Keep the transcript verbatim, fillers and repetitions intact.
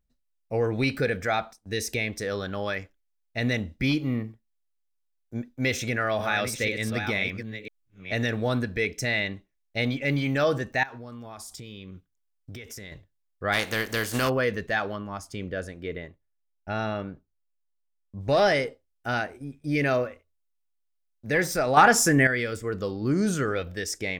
or we could have dropped this game to Illinois and then beaten Michigan or Ohio State in the game and then won the Big Ten. And, and you know that that one-loss team gets in, right? There, there's no way that that one-loss team doesn't get in. Um, but, uh, you know, there's a lot of scenarios where the loser of this game